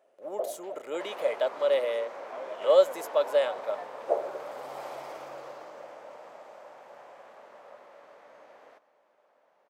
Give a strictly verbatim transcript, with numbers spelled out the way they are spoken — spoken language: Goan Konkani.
उठ-सूट रडी खेळटात मरे हे, लज दिसपाक जाय हांकां.